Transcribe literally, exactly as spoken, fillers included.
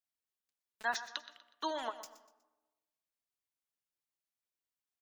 На что думать?